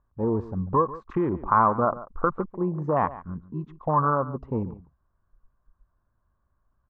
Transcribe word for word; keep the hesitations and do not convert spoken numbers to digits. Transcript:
There was some books, too, piled up perfectly exact on each corner of the table.